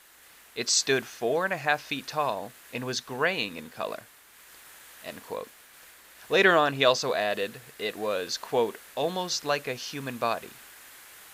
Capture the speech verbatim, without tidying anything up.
It stood four and a half feet tall and was graying in color." End quote. Later on, he also added it was, quote, "almost like a human body."